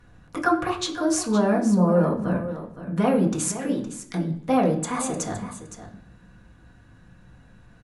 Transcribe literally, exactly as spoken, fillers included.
The Comprachicos were, moreover, very discreet and very taciturn.